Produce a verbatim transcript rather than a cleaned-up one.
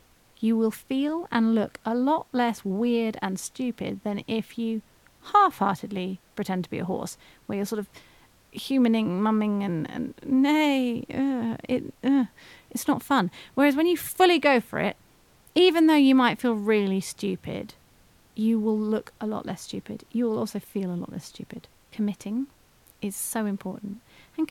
You will feel and look a lot less weird and stupid than if you half-heartedly pretend to be a horse, where you're sort of humaning, mumming, and, and nay, uh, it, uh, it's not fun. Whereas when you fully go for it, even though you might feel really stupid, you will look a lot less stupid. You will also feel a lot less stupid. Committing is so important. And